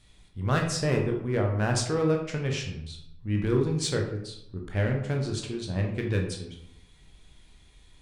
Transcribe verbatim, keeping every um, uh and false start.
You might say that we are master electronicians, rebuilding circuits, repairing transistors and condensers.